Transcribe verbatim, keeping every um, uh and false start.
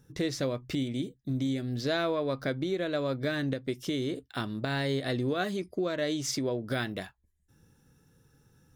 Mutesa wa pili ndiye mzawa wa kabila la Waganda pekee ambaye aliwahi kuwa rais wa Uganda.